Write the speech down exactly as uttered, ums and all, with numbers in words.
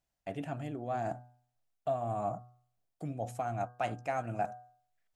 ไอ้ที่ทำให้รู้ว่าเอ่อกลุ่มหมวกฟางอ่ะไปอีกก้าวหนึ่งละ